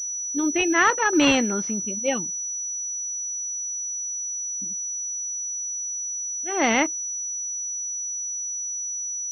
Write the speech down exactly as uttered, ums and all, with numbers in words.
Não tem nada a menos, entendeu? É.